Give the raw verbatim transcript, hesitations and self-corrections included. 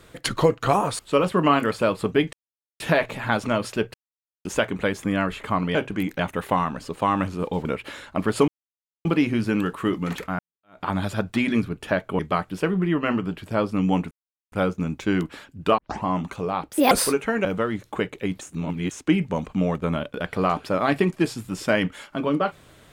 to cut costs. So let's remind ourselves, so big tech has now slipped the second place in the Irish economy out to be after pharma. So pharma has overtaken it. And for somebody who's in recruitment and, and has had dealings with tech going back, does everybody remember the two thousand one to two thousand two dot-com collapse? Yes. But it turned out a very quick eight, a speed bump more than a, a collapse. And I think this is the same. And going back